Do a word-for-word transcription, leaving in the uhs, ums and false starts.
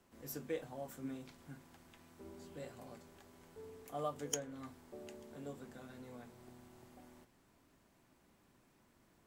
It's a bit hard for me. It's a bit hard. I'll have a go now. Another go anyway.